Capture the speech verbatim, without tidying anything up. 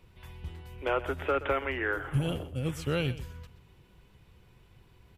Now it's that time of year. Yeah, that's right.